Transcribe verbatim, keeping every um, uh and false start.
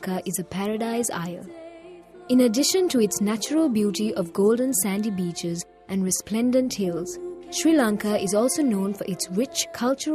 Lanka is a paradise isle. In addition to its natural beauty of golden sandy beaches and resplendent hills, Sri Lanka is also known for its rich cultural